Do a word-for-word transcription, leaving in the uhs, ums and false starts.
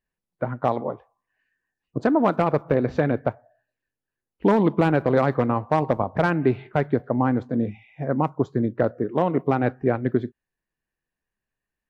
tähän kalvoille. Mutta sen mä voin taata teille sen, että Lonely Planet oli aikoinaan valtava brändi. Kaikki, jotka mainosti, niin matkusti, niin käytti Lonely Planetia. Nykyisin